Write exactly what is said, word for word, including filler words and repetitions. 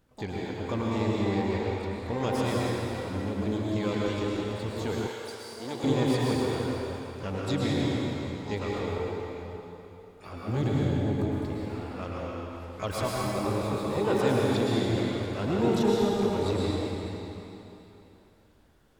ってるので、他のゲームをやりたい。この前そういう二の国っていうアールピージー、そっちを二の国ですごいあのジブリの映画がヌルの動くっていうあのあれさ、絵が全部ジブリ、アニメーションカットがジブリ